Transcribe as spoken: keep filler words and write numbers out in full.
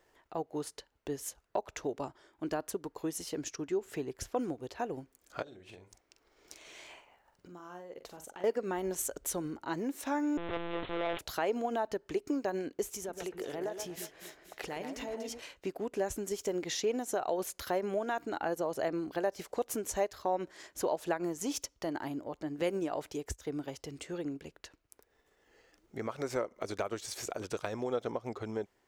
August bis Oktober. Und dazu begrüße ich im Studio Felix von Mobit. Hallo. Hallöchen. Mal etwas Allgemeines zum Anfang. Auf drei Monate blicken, dann ist dieser Blick relativ kleinteilig. Wie gut lassen sich denn Geschehnisse aus drei Monaten, also aus einem relativ kurzen Zeitraum, so auf lange Sicht denn einordnen, wenn ihr auf die extreme Rechte in Thüringen blickt? Wir machen das ja, also dadurch, dass wir es alle drei Monate machen, können wir